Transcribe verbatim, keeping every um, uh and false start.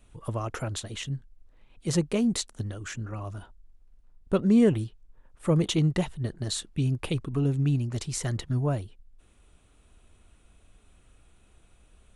of our translation is against the notion rather, but merely from its indefiniteness being capable of meaning that he sent him away.